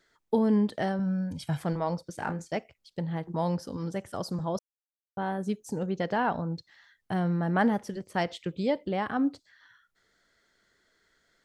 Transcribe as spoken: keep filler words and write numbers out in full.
Und ähm, ich war von morgens bis abends weg. Ich bin halt morgens um sechs aus dem Haus, war siebzehn Uhr wieder da. Und ähm, mein Mann hat zu der Zeit studiert, Lehramt.